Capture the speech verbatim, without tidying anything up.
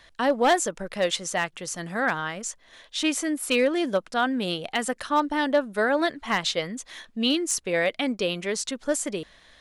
I was a precocious actress in her eyes. She sincerely looked on me as a compound of virulent passions, mean spirit, and dangerous duplicity.